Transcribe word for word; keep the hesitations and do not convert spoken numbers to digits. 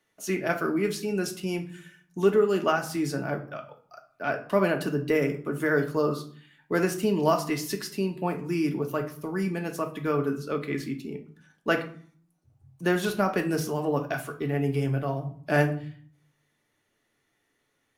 seen effort. We have seen this team literally last season, I, I, probably not to the day, but very close, where this team lost a sixteen-point lead with like three minutes left to go to this O K C team. Like, there's just not been this level of effort in any game at all. And